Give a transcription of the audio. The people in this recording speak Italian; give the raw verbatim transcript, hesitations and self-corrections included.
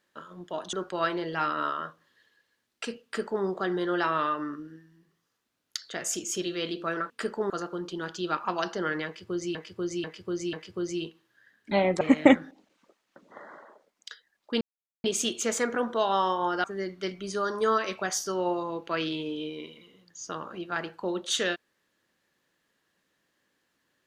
un po', poi nella che, che comunque almeno la cioè sì, si riveli poi una che comunque cosa continuativa, a volte non è neanche così, anche così, anche così, anche così. Eh, E, quindi sì, si è sempre un po' da parte del, del bisogno e questo poi, so, i vari coach